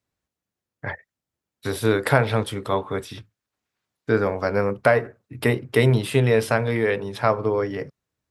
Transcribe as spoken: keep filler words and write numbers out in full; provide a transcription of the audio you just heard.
哎，只是看上去高科技，这种反正待给给你训练三个月，你差不多也